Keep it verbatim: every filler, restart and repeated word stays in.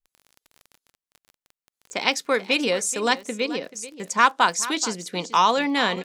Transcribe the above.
To export videos, select the videos. The top box switches between all or none